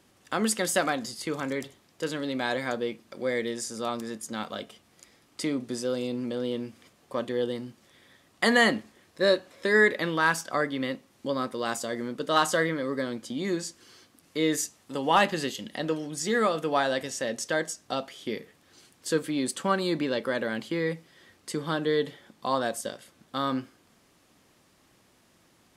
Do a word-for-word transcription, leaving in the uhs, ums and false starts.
I'm just gonna set mine to two hundred. Doesn't really matter how big, where it is, as long as it's not like two bazillion, million, quadrillion. And then the third and last argument, well, not the last argument, but the last argument we're going to use is the y position. And the zero of the y, like I said, starts up here. So if we use twenty, it would be like right around here, two hundred, all that stuff. Um,